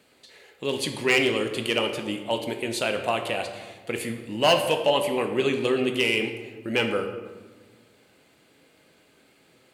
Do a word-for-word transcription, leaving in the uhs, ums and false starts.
a little too granular to get onto the Ultimate Insider podcast. But if you love football, if you want to really learn the game, remember,